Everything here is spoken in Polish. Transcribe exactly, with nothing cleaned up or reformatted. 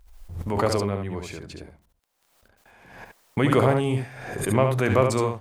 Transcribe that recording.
bo okazał nam miłosierdzie. Moi kochani, mam tutaj bardzo